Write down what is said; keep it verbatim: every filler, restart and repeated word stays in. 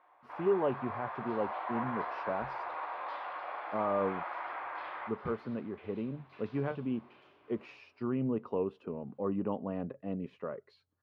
feel like you have to be like in the chest of the person that you're hitting. Like you have to be extremely close to them or you don't land any strikes.